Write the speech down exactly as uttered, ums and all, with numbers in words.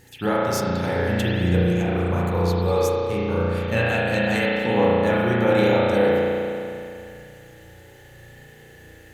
throughout this entire interview that we had with Michael, as well as the paper, and, and I implore everybody out there,